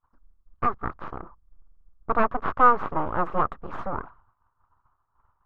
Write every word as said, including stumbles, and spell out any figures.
but I could scarcely as yet be sure.